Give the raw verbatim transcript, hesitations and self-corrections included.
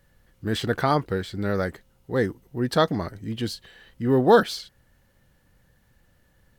mission accomplished. And they're like, wait, what are you talking about? You just, you were worse.